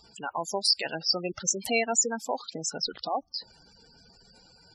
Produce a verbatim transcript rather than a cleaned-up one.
av forskare som vill presentera sina forskningsresultat.